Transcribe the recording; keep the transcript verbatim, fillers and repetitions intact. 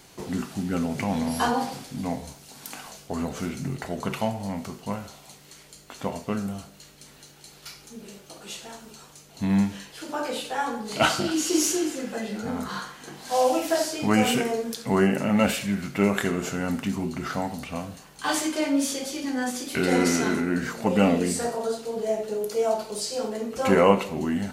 Du coup, bien longtemps, non. Ah bon? Non. Oh, j'en fais de trois ou quatre ans, à peu près. Tu te rappelles, là? Il faut que je parle. Hmm. Je faut pas que je parle. Si, si, si, c'est pas gênant. Oh oui, facile, oui, quand même. Oui, un instituteur qui avait fait un petit groupe de chant, comme ça. Ah, c'était l'initiative d'un instituteur, euh, ça? Je crois bien, oui. Ça correspondait un peu au théâtre aussi, en même temps. Théâtre, oui.